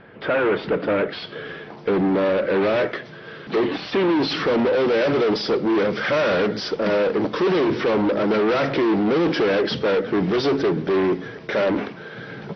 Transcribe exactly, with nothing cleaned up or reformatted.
Terrorist attacks in uh, Iraq. It seems from all the evidence that we have had, uh, including from an Iraqi military expert who visited the camp,